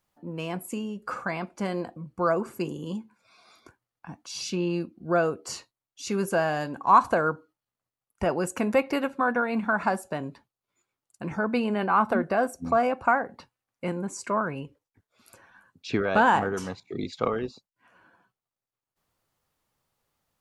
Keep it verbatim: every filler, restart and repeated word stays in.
Nancy Crampton Brophy. Uh, she wrote, she was an author that was convicted of murdering her husband. And her being an author does play a part in the story. She writes murder mystery stories?